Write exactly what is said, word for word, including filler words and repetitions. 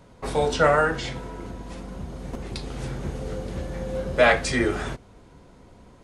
Full charge. Back to